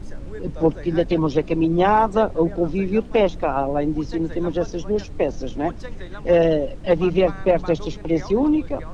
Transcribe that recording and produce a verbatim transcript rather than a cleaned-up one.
porque ainda temos a caminhada, o convívio de pesca, além disso ainda temos essas duas peças, não é? A viver de perto esta experiência única,